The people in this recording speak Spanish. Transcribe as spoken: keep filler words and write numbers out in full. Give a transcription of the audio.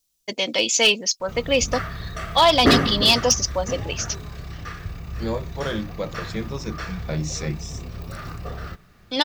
setenta y seis después de Cristo o el año quinientos después de Cristo. Me voy por el cuatrocientos setenta y seis. No,